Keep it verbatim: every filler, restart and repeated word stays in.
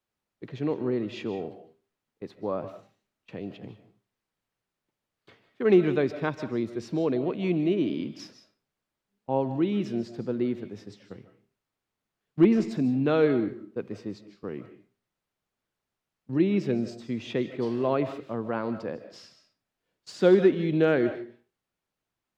because you're not really sure it's worth changing. If you're in either of those categories this morning, what you need are reasons to believe that this is true. Reasons to know that this is true. Reasons to shape your life around it, so that you know